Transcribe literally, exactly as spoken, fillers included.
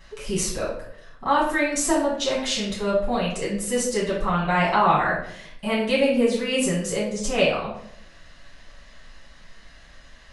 He spoke, offering some objection to a point insisted upon by R, and giving his reasons in detail.